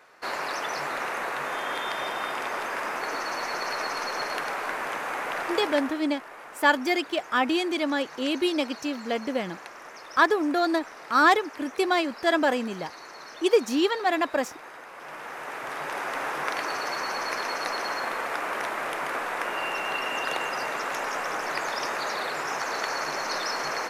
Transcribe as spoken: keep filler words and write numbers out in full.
എന്റെ ബന്ധുവിന് സർജറിക്ക് അടിയന്തിരമായി എ ബി നെഗറ്റീവ് ബ്ലഡ് വേണം. അത് ഉണ്ടോന്ന് ആരും കൃത്യമായി ഉത്തരം പറയുന്നില്ല. ഇത് ജീവൻ മരണ പ്രശ്നം.